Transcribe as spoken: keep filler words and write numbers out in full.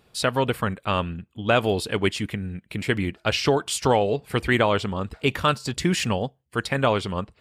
several different um, levels at which you can contribute. A short stroll for three dollars a month, a constitutional for ten dollars a month,